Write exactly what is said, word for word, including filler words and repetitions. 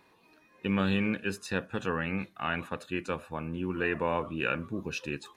Immerhin ist Herr Poettering ein Vertreter von New Labour, wie er im Buche steht.